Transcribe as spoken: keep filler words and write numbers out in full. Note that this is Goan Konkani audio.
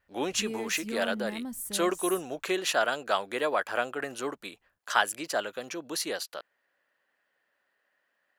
गोंयची भौशीक येरादारी, चड करून मुखेल शारांक गांवगिऱ्या वाठारांकडेन जोडपी, खाजगी चालकांच्यो बसी आसतात.